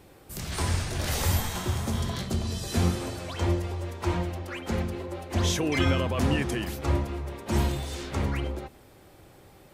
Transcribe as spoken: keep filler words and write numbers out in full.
勝利ならば見えている。